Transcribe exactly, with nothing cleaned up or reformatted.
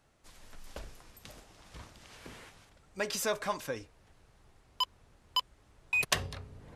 Make yourself comfy.